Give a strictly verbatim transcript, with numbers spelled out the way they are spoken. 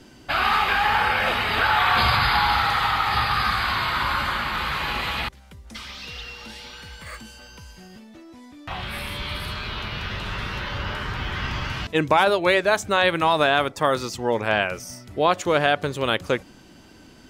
And by the way, that's not even all the avatars this world has. Watch what happens when I click.